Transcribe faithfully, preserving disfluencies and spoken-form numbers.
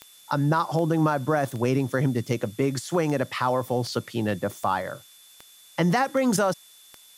I'm not holding my breath waiting for him to take a big swing at a powerful subpoena defier. And that brings us